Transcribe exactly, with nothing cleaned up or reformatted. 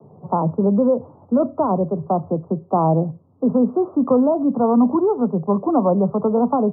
facile, deve lottare per farsi accettare. I suoi stessi colleghi trovano curioso che qualcuno voglia fotografare